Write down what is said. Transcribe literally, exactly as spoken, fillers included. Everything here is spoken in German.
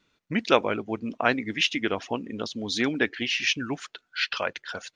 Mittlerweile wurden einige wichtige davon in das Museum der griechischen Luftstreitkräfte